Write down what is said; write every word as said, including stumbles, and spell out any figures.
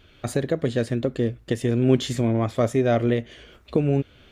más cerca, pues ya siento que, que sí es muchísimo más fácil darle como un